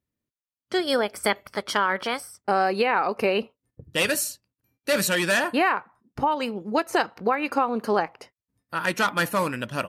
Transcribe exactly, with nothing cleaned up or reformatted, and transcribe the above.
Do you accept the charges? Uh, yeah, okay. Davis? Davis, are you there? Yeah. Paulie, what's up? Why are you calling collect? Uh, I dropped my phone in a puddle.